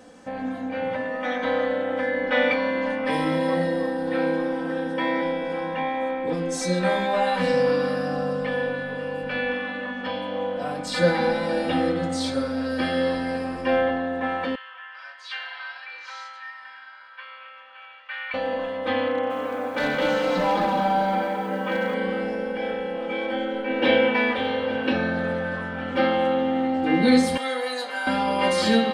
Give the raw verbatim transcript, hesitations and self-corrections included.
Once in a while, I try to try. I try to stay. Whispering out your